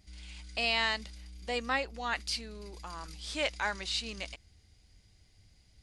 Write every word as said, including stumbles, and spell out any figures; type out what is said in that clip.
and they might want to um, hit our machine